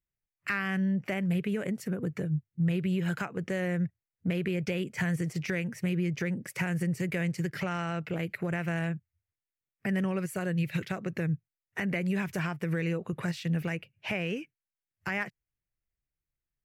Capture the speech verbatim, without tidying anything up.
And then maybe you're intimate with them. Maybe you hook up with them. Maybe a date turns into drinks. Maybe a drink turns into going to the club, like whatever. And then all of a sudden you've hooked up with them. And then you have to have the really awkward question of like, hey, I actually